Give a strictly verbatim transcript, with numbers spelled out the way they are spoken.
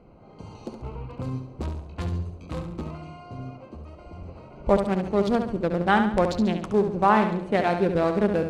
Poštovani slušalci, dobar dan, počinje Klub dva, emisija Radio Beograda